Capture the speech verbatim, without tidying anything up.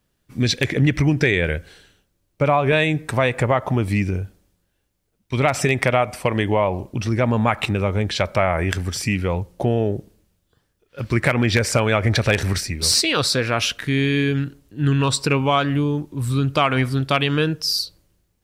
Mas a, a minha pergunta era, para alguém que vai acabar com uma vida, poderá ser encarado de forma igual o desligar uma máquina de alguém que já está irreversível com aplicar uma injeção em alguém que já está irreversível? Sim, ou seja, acho que no nosso trabalho, voluntário ou involuntariamente,